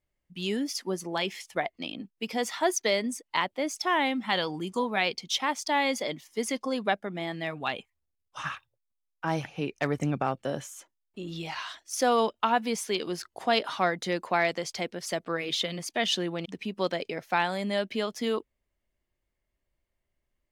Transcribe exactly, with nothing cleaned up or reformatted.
abuse was life-threatening because husbands at this time had a legal right to chastise and physically reprimand their wife. Wow. I hate everything about this. Yeah. So obviously it was quite hard to acquire this type of separation, especially when the people that you're filing the appeal to